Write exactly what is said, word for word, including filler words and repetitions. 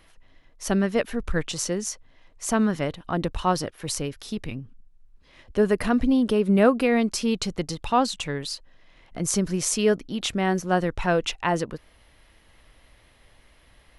some of it for purchases, some of it on deposit for safekeeping. Though the company gave no guarantee to the depositors and simply sealed each man's leather pouch as it was